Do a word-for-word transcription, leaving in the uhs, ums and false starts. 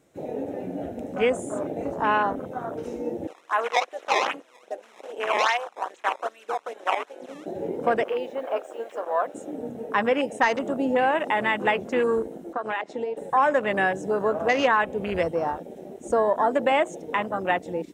This, um, I would like to thank the B C A I and Sapphire Media for inviting me for the Asian Excellence Awards. I'm very excited to be here, and I'd like to congratulate all the winners who have worked very hard to be where they are. So all the best and congratulations.